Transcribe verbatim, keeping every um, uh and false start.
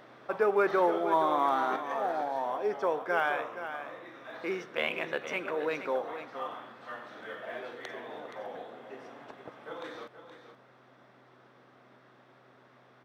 The widow one. Oh, it's okay. He's banging the Tinkle Winkle.